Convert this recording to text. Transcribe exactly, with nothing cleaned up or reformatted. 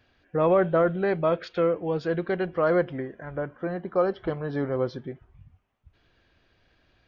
Robert Dudley Baxter was educated privately and at Trinity College, Cambridge University.